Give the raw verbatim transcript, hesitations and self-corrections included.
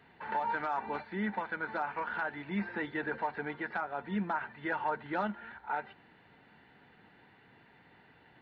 فاطمه عباسی، فاطمه زهرا خلیلی، سید فاطمه تقوی، مهدیه هادیان از